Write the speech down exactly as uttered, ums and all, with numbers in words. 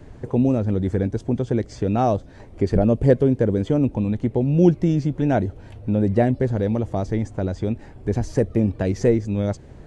comunas en los diferentes puntos seleccionados que serán objeto de intervención con un equipo multidisciplinario, en donde ya empezaremos la fase de instalación de esas setenta y seis nuevas